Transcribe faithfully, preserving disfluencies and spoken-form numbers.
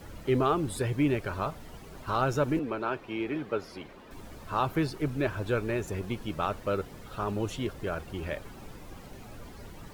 इमाम ज़हबी ने कहा, हाज़ा मिन मनाकीरिल बज़्ज़ी। हाफिज़ इब्न हजर ने ज़हबी की बात पर खामोशी इख्तियार की है।